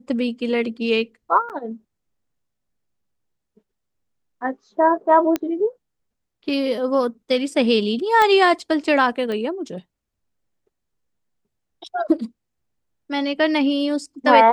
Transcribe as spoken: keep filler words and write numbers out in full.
B की लड़की एक। कौन? अच्छा, क्या पूछ रही थी? कि वो तेरी सहेली नहीं आ रही आजकल, चिढ़ा के गई है मुझे। मैंने कहा नहीं, उसकी तबीयत है।